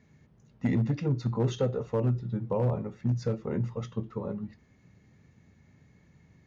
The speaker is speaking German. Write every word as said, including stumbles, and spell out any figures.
Die Entwicklung zur Großstadt erforderte den Bau einer Vielzahl von Infrastruktureinrichtungen.